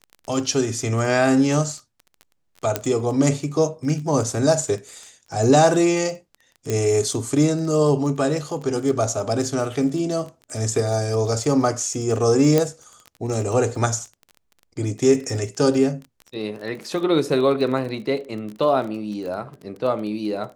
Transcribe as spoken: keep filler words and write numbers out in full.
ocho diecinueve años, partido con México, mismo desenlace. Alargue, eh, sufriendo, muy parejo, pero ¿qué pasa? Aparece un argentino, en esa ocasión Maxi Rodríguez, uno de los goles que más grité en la historia. Sí, el- yo creo que es el gol que más grité en toda mi vida, en toda mi vida.